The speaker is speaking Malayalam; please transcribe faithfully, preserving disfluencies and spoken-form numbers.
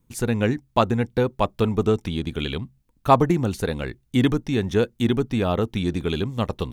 മത്സരങ്ങൾ പതിനെട്ട് പത്തൊൻപത് തീയതികളിലും കബഡി മത്സരങ്ങൾ ഇരുപത്തിയഞ്ച് ഇരുപത്തിയാറ് തീയതികളിലും നടത്തുന്നു